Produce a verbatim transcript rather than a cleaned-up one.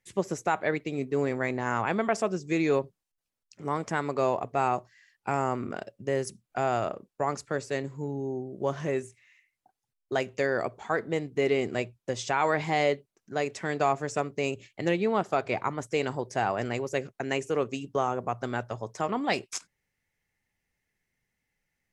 supposed to stop everything you're doing right now. I remember I saw this video a long time ago about um, this uh, Bronx person who was like, their apartment didn't, like the shower head like turned off or something. And they're like, you know what, fuck it, I'm gonna stay in a hotel. And like, it was like a nice little V blog about them at the hotel. And I'm like,